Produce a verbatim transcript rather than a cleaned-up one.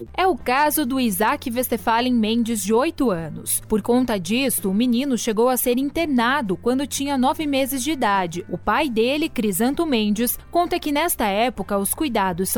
É o caso do Isaac Westphalen Mendes, de oito anos. Por conta disso, o menino chegou a ser internado quando tinha nove meses de idade. O pai dele, Crisanto Mendes, conta que nesta época os cuidados